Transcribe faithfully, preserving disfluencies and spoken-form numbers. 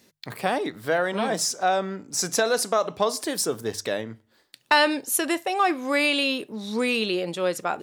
Okay, very nice. Um, so tell us about the positives of this game. Um, so the thing I really, really enjoyed about